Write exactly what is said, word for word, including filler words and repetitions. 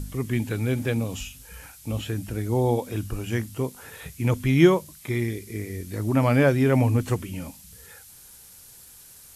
propio intendente nos, nos entregó el proyecto y nos pidió que eh, de alguna manera diéramos nuestra opinión.